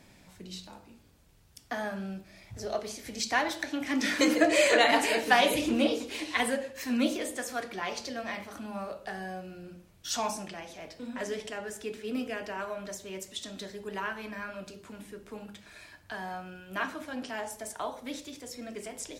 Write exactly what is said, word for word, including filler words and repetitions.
Für die Stabi. Ähm, also ob ich für die Stabi sprechen kann, oder erst weiß ich nicht. Also für mich ist das Wort Gleichstellung einfach nur ähm, Chancengleichheit. Mhm. Also ich glaube, es geht weniger darum, dass wir jetzt bestimmte Regularien haben und die Punkt für Punkt ähm, nachverfolgen. Klar ist das auch wichtig, dass wir eine gesetzliche